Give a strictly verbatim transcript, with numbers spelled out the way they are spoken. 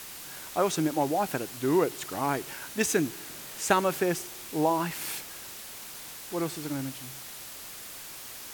I also met my wife at it. Do it. It's great. Listen, Summerfest, life. What else was I going to mention?